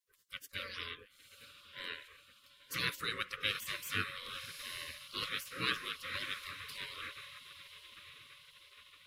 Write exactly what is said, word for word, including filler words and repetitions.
That's going on. Um, Joffrey with the big six zero. August was with the